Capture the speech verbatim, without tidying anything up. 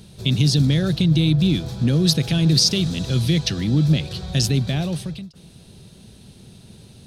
in his American debut knows the kind of statement a victory would make as they battle for contention.